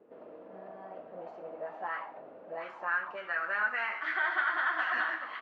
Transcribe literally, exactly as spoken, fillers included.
はい、見せてみてください。村井さん、健太でございません。